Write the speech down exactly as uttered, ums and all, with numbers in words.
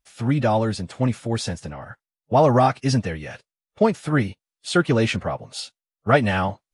three dollars and twenty-four cents dinar, while Iraq isn't there yet. Point three. Circulation problems. Right now,